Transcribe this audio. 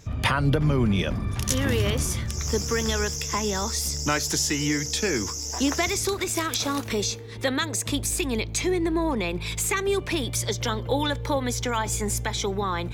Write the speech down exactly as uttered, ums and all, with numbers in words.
Pandemonium. Here he is, the bringer of chaos. Nice to see you too. You better sort this out sharpish. The monks keep singing at two in the morning. Samuel Pepys has drunk all of poor Mister Ison's special wine,